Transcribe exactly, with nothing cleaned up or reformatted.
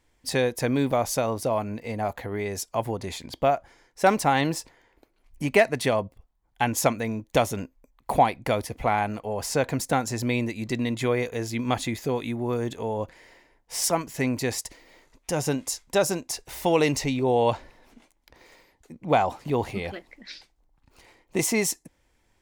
to, to move ourselves on in our careers of auditions. But sometimes you get the job and something doesn't quite go to plan, or circumstances mean that you didn't enjoy it as much as you thought you would, or something just doesn't doesn't fall into your, well, you'll hear. This is